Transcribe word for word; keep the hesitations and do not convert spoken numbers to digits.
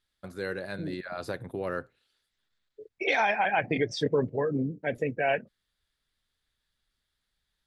there to end the uh, second quarter. Yeah, I, I think it's super important. I think that